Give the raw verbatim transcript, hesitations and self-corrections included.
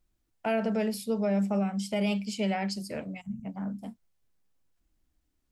Arada böyle sulu boya falan işte renkli şeyler çiziyorum yani genelde.